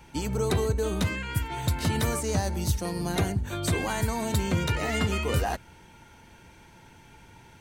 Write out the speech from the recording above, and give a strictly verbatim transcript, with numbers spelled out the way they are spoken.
Ibrogodo, she knows say I be strong man, so I no need any collateral.